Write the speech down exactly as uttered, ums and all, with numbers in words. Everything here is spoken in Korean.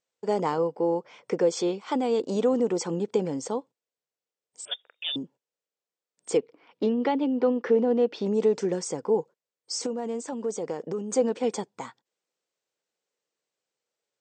가 나오고 그것이 하나의 이론으로 정립되면서 즉 인간 행동 근원의 비밀을 둘러싸고 수많은 선구자가 논쟁을 펼쳤다.